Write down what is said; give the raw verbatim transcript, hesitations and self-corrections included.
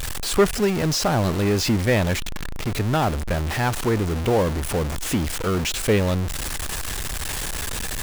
Swiftly and silently as he vanished, he could not have been halfway to the door before the thief urged Phelan,